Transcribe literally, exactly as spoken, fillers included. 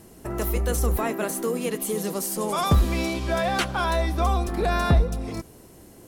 The fittest survive, but I still hear the tears of a soul. Mommy, dry your eyes, don't cry.